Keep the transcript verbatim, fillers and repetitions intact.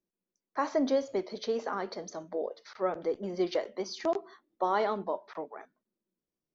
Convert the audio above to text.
Passengers may purchase items on board from the EasyJet Bistro Buy on Board program.